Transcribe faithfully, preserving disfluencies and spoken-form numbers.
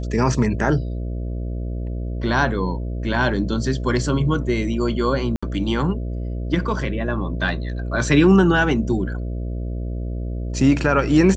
digamos, mental. Claro, claro. Entonces, por eso mismo te digo yo, en mi opinión, yo escogería la montaña, la verdad. Sería una nueva aventura. Sí, claro. Y en